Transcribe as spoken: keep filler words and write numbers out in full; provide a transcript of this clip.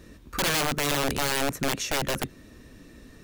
put a rubber band in to make sure it doesn't